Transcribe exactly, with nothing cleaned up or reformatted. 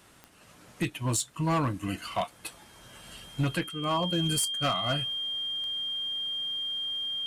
It was glaringly hot. Not a cloud in the sky.